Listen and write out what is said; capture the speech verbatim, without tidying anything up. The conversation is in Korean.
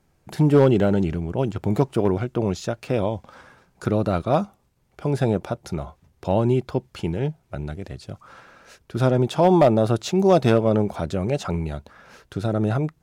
튼존이라는 이름으로 이제 본격적으로 활동을 시작해요. 그러다가 평생의 파트너 버니 토핀을 만나게 되죠. 두 사람이 처음 만나서 친구가 되어가는 과정의 장면, 두 사람이 함께